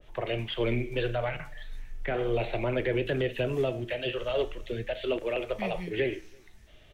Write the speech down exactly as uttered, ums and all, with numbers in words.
parlem segurament més endavant, que la setmana que ve també fem la vuitena jornada d'oportunitats laborals de Palafrugell.